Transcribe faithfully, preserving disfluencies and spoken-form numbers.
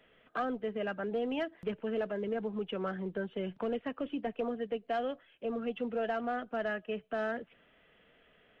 antes de la pandemia, después de la pandemia pues mucho más. Entonces, con esas cositas que hemos detectado, hemos hecho un programa para que esta